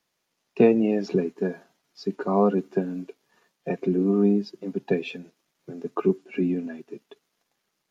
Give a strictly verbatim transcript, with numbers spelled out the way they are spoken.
Ten years later, Segal returned at Lowry's invitation when the group reunited.